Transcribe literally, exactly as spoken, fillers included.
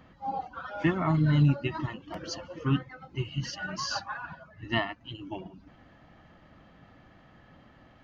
There are many different types of fruit dehiscence that involve